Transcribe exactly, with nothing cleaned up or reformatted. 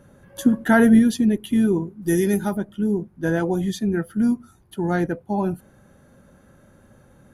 Two Caribous in a queue, they didn't have a clue that I was using their flute to write a poem.